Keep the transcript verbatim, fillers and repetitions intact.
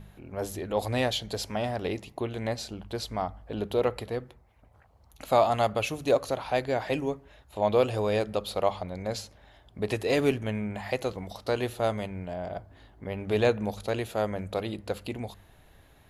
المزي... الاغنيه عشان تسمعيها لقيتي كل الناس اللي بتسمع اللي بتقرا الكتاب. فانا بشوف دي اكتر حاجه حلوه في موضوع الهوايات ده بصراحه، ان الناس بتتقابل من حتت مختلفه، من من بلاد مختلفه، من طريقه تفكير مختلفه.